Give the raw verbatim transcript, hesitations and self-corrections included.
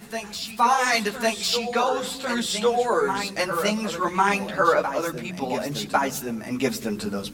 fine to think she goes through stores and things remind her of other people, and she buys them and gives them to those